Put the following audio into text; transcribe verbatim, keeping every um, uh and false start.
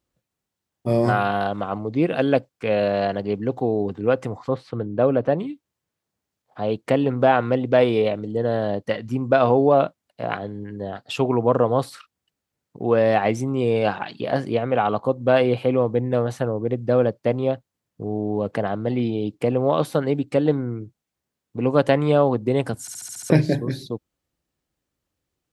اه. مع مع المدير، قال لك آه، انا جايب لكم دلوقتي مختص من دولة تانية، هيتكلم بقى، عمال بقى يعمل لنا تقديم بقى هو عن شغله بره مصر، وعايزين ي- ي- يعمل علاقات بقى ايه حلوة بيننا مثلا وبين الدولة التانية. وكان عمال يتكلم هو اصلا ايه، بيتكلم بلغة تانية، والدنيا كانت صص.